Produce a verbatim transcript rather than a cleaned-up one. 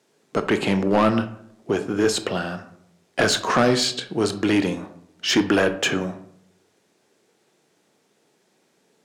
but became one with this plan. As Christ was bleeding, she bled too.